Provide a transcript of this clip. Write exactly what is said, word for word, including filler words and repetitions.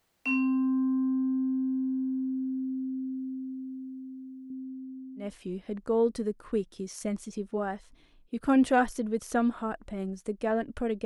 Nephew had galled to the quick his sensitive wife, who contrasted with some heart pangs the gallant prodigal